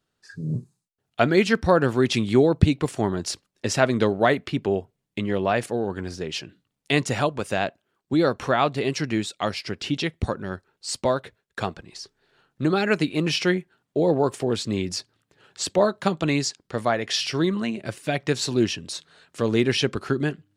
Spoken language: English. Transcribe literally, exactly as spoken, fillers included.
A major part of reaching your peak performance is having the right people in your life or organization. And to help with that, we are proud to introduce our strategic partner, Spark Companies. No matter the industry or workforce needs, Spark Companies provide extremely effective solutions for leadership recruitment,